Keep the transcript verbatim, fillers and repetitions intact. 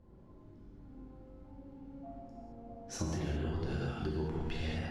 Sentez la lourdeur de vos paupières.